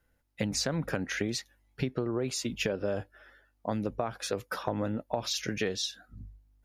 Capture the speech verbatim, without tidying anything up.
In some countries, people race each other on the backs of common ostriches.